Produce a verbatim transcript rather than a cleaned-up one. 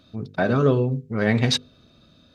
tại đó luôn rồi ăn hải sản.